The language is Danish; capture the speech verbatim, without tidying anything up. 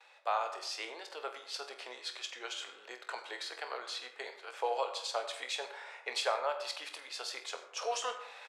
bare det seneste, der viser det kinesiske styres lidt komplekse, kan man vel sige pænt, forhold til science fiction. En genre, de skiftevis har set som trussel,